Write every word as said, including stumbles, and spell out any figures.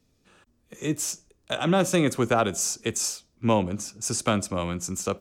It's, I'm not saying it's without its its moments, suspense moments and stuff.